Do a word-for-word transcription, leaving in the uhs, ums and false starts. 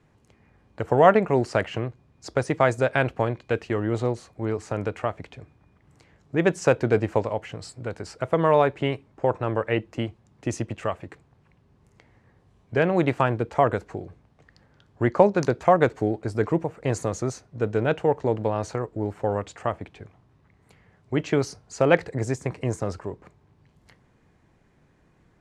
The forwarding rules section specifies the endpoint that your users will send the traffic to. Leave it set to the default options, that is ephemeral I P, port number eighty, T C P traffic. Then we define the target pool. Recall that the target pool is the group of instances that the network load balancer will forward traffic to. We choose Select Existing Instance Group.